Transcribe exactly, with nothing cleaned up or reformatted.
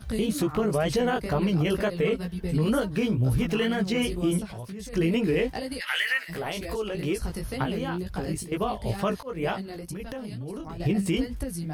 ᱤᱧ ᱥᱩᱯᱟᱨᱵᱷᱟᱭᱡᱟᱨᱟᱜ ᱠᱟᱹᱢᱤ ᱧᱮᱞ ᱠᱟᱛᱮ ᱱᱩᱱᱟᱹᱜ ᱜᱤᱧ ᱢᱩᱦᱤᱛ ᱞᱮᱱᱟ ᱡᱮ ᱤᱧ ᱚᱯᱷᱤᱥ ᱠᱞᱤᱱᱤᱝ ᱨᱮ ᱟᱞᱮᱨᱮᱱ ᱠᱞᱟᱭᱮᱱᱴ ᱠᱚ ᱞᱟᱹᱜᱤᱫ ᱟᱞᱮᱭᱟᱜ ᱯᱚᱨᱤᱥᱮᱵᱟ ᱚᱯᱷᱟᱨ ᱠᱚ ᱨᱮᱭᱟᱜ ᱢᱤᱫᱴᱟᱝ ᱢᱩᱲᱩᱫ ᱦᱤᱸᱥᱤᱧ